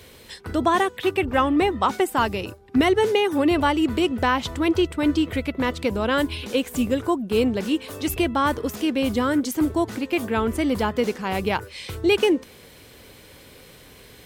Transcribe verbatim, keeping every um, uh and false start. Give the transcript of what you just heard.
दोबारा cricket ground में वापस आ गई। मेलबर्न में होने वाली big bash twenty twenty cricket match के दौरान एक सीगल को गेंद लगी, जिसके बाद उसके बेजान जिस्म को क्रिकेट ग्राउंड से ले जाते दिखाया गया। लेकिन